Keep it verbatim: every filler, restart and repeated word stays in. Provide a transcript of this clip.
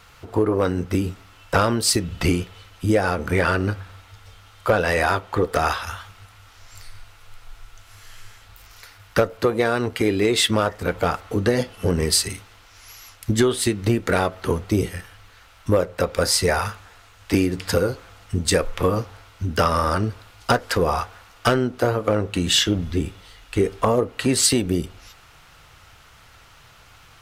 कुर्वन्ति ताम सिद्धि या ज्ञान कलया कृताः। तत्वज्ञान के लेश मात्र का उदय होने से जो सिद्धि प्राप्त होती है वह तपस्या, तीर्थ, जप, दान अथवा अंतःकरण की शुद्धि के और किसी भी